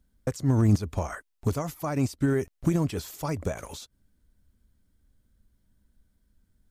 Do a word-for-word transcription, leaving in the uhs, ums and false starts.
That's Marines apart. With our fighting spirit, we don't just fight battles.